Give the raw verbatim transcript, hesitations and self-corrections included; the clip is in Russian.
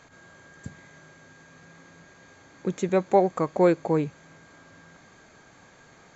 у тебя пол какой кой